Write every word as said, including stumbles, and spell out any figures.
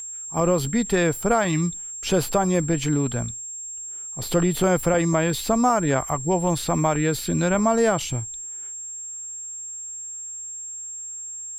a rozbity Efraim przestanie być ludem. A stolicą Efraima jest Samaria, a głową Samarii jest syn Remaliasza.